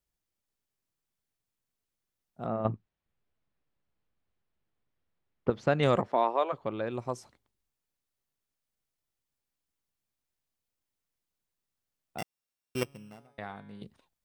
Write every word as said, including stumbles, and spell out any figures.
اه. طب ثانية، هو رفعها لك ولا ايه اللي حصل؟ لك ان انا يعني